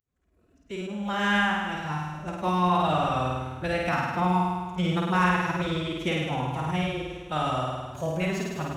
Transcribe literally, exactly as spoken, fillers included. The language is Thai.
ดีมากๆนะคะแล้วก็เอ่อบรรยากาศก็ดีมากๆนะครับมีเทียนหอมทำให้เอ่อผมเนี่ยรู้สึกผ่อน